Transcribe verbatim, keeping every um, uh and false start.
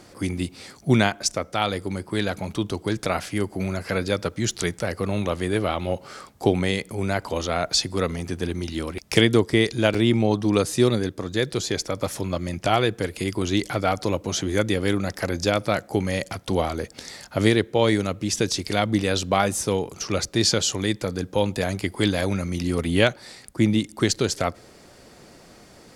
Quindi una statale come quella con tutto quel traffico, con una carreggiata più stretta, ecco, non la vedevamo come una cosa sicuramente delle migliori. Credo che la rimodulazione del progetto sia stata fondamentale, perché così ha dato la possibilità di avere una carreggiata come attuale. Avere poi una pista ciclabile a sbalzo sulla stessa soletta del ponte, anche quella è una miglioria, quindi questo è stato